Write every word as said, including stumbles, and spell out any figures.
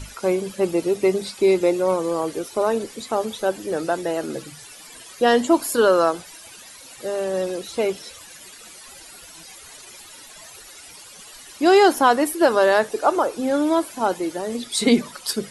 kayınpederi demiş ki Bellona'dan alacağız falan, gitmiş almışlar, bilmiyorum, ben beğenmedim. Yani çok sıradan ee, şey yo yo sadesi de var artık ama inanılmaz sadeydi, hani hiçbir şey yoktu.